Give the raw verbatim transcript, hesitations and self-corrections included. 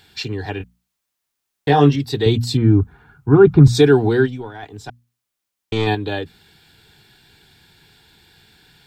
you're headed. I challenge you today to really consider where you are at inside and uh,